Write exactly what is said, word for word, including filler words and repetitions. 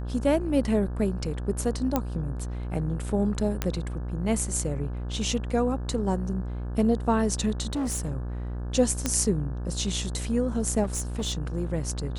He then made her acquainted with certain documents and informed her that it would be necessary she should go up to London, and advised her to do so just as soon as she should feel herself sufficiently rested.